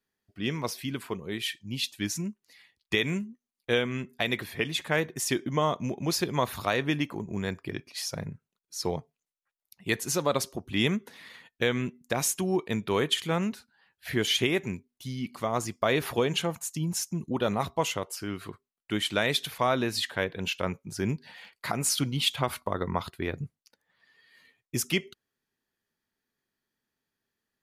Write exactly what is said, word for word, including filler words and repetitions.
Problem, was viele von euch nicht wissen, denn ähm, eine Gefälligkeit ist ja immer, muss ja immer freiwillig und unentgeltlich sein. So, jetzt ist aber das Problem, ähm, dass du in Deutschland für Schäden, die quasi bei Freundschaftsdiensten oder Nachbarschaftshilfe durch leichte Fahrlässigkeit entstanden sind, kannst du nicht haftbar gemacht werden. Es gibt